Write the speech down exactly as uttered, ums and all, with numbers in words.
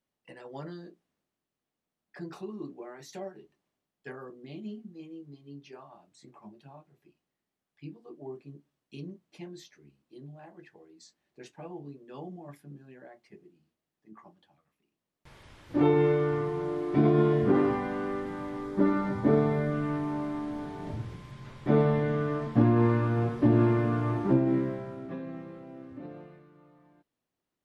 And I want to conclude where I started. There are many, many, many jobs in chromatography. People that work in, in chemistry, in laboratories, there's probably no more familiar activity than chromatography.